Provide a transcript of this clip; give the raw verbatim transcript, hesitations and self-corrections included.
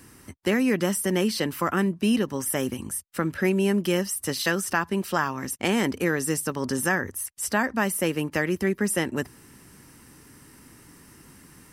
They're your destination for unbeatable savings. From premium gifts to show-stopping flowers and irresistible desserts. Start by saving thirty-three percent with